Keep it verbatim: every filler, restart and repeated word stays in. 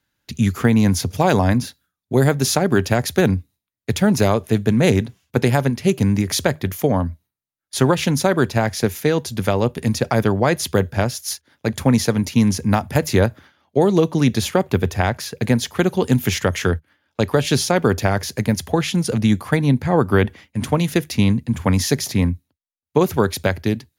Ukrainian supply lines, where have the cyber attacks been? It turns out they've been made, but they haven't taken the expected form. So Russian cyber attacks have failed to develop into either widespread pests, like twenty seventeen's NotPetya, or locally disruptive attacks against critical infrastructure, like Russia's cyber attacks against portions of the Ukrainian power grid in twenty fifteen and twenty sixteen. Both were expected,